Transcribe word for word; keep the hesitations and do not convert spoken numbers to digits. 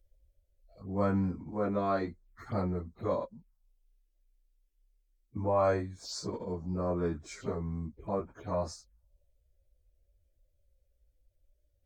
when when I kind of got my sort of knowledge from podcasts,